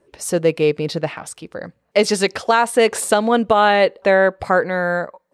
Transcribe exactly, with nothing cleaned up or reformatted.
so they gave me to the housekeeper. It's just a classic, someone bought their partner